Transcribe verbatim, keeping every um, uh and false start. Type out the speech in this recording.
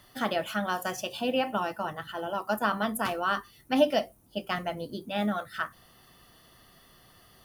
ค่ะเดี๋ยวทางเราจะเช็คให้เรียบร้อยก่อนนะคะแล้วเราก็จะมั่นใจว่าไม่ให้เกิดเหตุการณ์แบบนี้อีกแน่นอนค่ะ